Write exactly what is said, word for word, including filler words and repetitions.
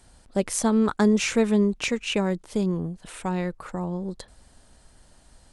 Like some unshriven churchyard thing, the friar crawled.